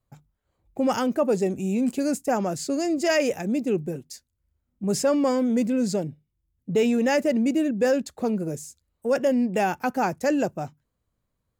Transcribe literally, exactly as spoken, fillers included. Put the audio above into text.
kuma an kafa jam'iyyun Kirista masu rinjaye a Middle Belt, musamman Middle Zone da United Middle Belt Congress, waɗanda aka tallafa.